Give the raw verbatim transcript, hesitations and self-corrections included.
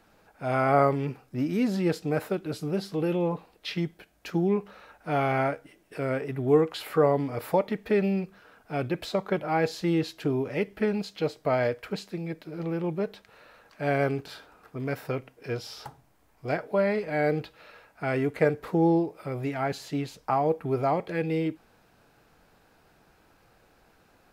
Um, the easiest method is this little cheap tool. Uh, uh, it works from a forty pin uh, dip socket I Cs to eight pins just by twisting it a little bit, and the method is that way, and uh, you can pull uh, the I Cs out without any